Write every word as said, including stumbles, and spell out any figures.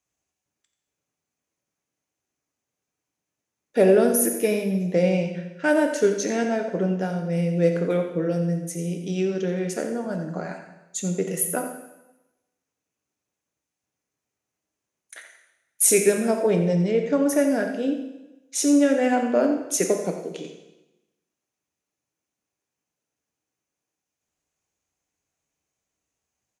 밸런스 게임인데 하나 둘 중에 하나를 고른 다음에 왜 그걸 골랐는지 이유를 설명하는 거야. 준비됐어? 지금 하고 있는 일 평생 하기, 십 년에 한 번 직업 바꾸기.